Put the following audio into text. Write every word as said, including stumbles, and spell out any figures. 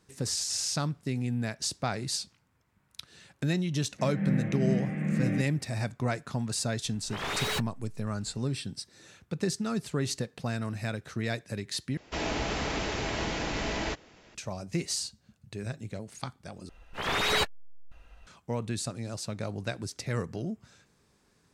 for something in that space. And then you just open the door for them to have great conversations to, to come up with their own solutions. But there's no three-step plan on how to create that experience. Try this, do that, and you go, well, fuck, that was... Or I'll do something else, I go, well, that was terrible.